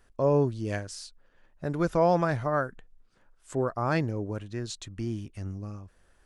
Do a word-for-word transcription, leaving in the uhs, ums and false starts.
Oh, yes, and with all my heart, for I know what it is to be in love.